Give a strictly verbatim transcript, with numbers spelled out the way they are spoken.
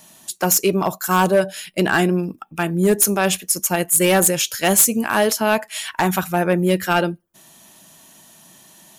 dass eben auch gerade in einem, bei mir zum Beispiel zurzeit sehr, sehr stressigen Alltag, einfach weil bei mir gerade